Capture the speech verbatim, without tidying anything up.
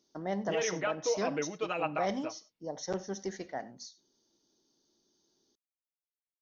de la subvencions i convenis i els seus justificants.